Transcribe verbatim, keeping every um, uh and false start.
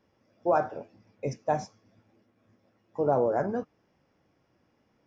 cuatro. ¿Estás colaborando?